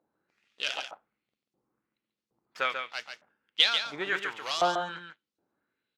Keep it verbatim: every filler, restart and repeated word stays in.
Yeah. So, I, yeah, because you have to run.